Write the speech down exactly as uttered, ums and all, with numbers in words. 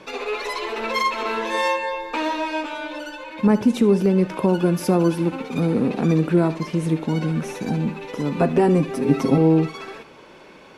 My teacher was Leonard Cohen, so I was, look, uh, I mean, grew up with his recordings, and uh, but then it, it all